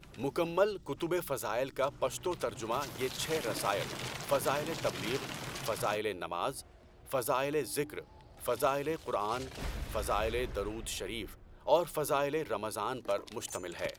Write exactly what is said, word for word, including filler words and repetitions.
मुकम्मल कुतुब फ़ज़ाइल का पश्तो तर्जुमा ये छह रसायल फ़ज़ाइल तबलीग़, फ़ज़ाइल नमाज, फ़ज़ाइल ज़िक्र, फ़ज़ाइल क़ुरआन, फ़ज़ाइल दरूद शरीफ और फ़ज़ाइल रमज़ान पर मुश्तमिल है।